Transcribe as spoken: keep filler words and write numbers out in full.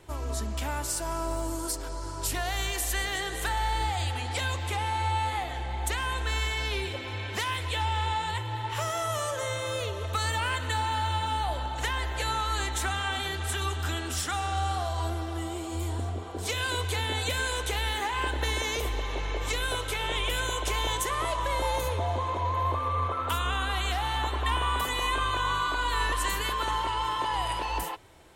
And castles chasing fame, you can tell me that you're holy, but I know that you're trying to control me. You can, you can have me. You can, you can take me. I am not yours anymore.